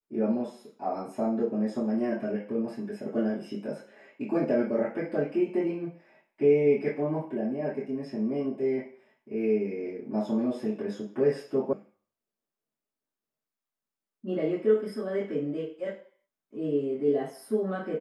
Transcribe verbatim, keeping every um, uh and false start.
y vamos avanzando con eso mañana. Tal vez podemos empezar con las visitas. Y cuéntame, con respecto al catering, ¿qué, qué podemos planear? ¿Qué tienes en mente? Eh, más o menos el presupuesto. cu- Mira, yo creo que eso va a depender eh, de la suma que